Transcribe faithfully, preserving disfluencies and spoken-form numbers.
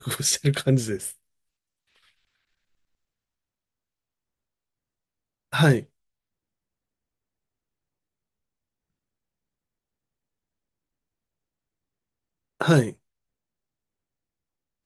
覚悟してる感じです。はい。はい。